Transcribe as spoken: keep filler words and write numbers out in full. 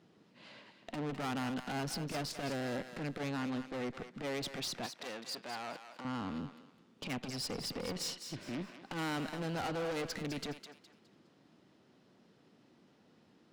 And we brought on uh, some guests that are going to bring on like very various perspectives about um, camp as a safe space. Mm-hmm. um, and then the other way it's going to be